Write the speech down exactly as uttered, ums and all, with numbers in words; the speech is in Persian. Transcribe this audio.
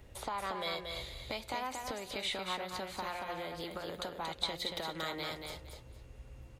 سرمه، بهتر از توی که شوهرتو فرار دادی با دو تا بچه تو دامنت.